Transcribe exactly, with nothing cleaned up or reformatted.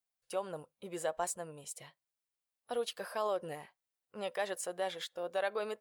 темном и безопасном месте. Ручка холодная. Мне кажется даже, что дорогой металл